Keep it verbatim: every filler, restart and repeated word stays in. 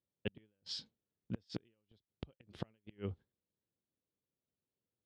to do this. This, you know, just put in front of you